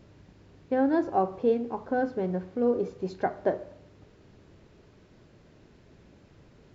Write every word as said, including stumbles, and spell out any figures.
illness or pain occurs when the flow is disrupted